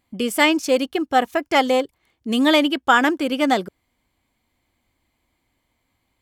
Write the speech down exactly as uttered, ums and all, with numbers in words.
Design ശരിക്കും perfect അല്ലേൽ, നിങ്ങൾ എനിക്ക് പണം തിരികെ നൽകും.